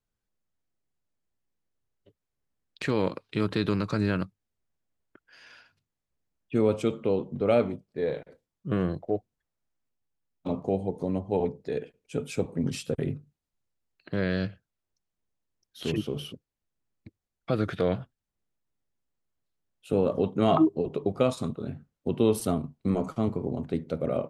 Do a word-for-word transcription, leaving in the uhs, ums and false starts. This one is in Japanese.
今日予定どんな感じなの？今日はちょっとドライブ行って、うん。こう、まあ港北の方行って、ちょっとショッピングしたり。えー、きそうそうそう。家族と？そうだ、お、まあ、お、お母さんとね、お父さん、今韓国また行ったから、